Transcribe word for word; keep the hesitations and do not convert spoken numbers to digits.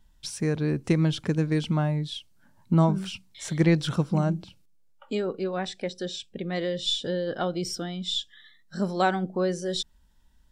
ser temas cada vez mais novos, hum. segredos revelados? Eu, eu acho que estas primeiras uh, audições revelaram coisas